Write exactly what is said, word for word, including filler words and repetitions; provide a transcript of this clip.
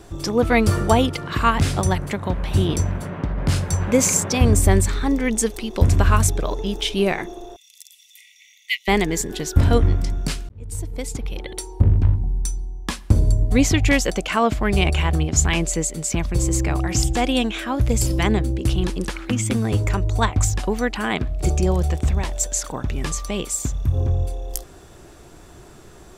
delivering white-hot electrical pain. This sting sends hundreds of people to the hospital each year. Venom isn't just potent, it's sophisticated. Researchers at the California Academy of Sciences in San Francisco are studying how this venom became increasingly complex over time to deal with the threats scorpions face.